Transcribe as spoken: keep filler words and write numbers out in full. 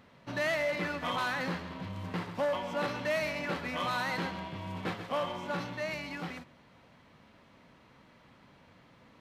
Someday you'll be mine. Hope someday you'll be mine. Hope someday.